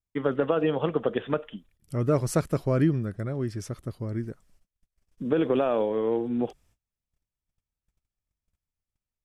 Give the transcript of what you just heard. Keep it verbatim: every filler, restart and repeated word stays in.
کې بس د بعد یو خلکو په قسمت کې او دا خو سخت خواري هم نه کنه وایي چې سخت خواري ده بالکل او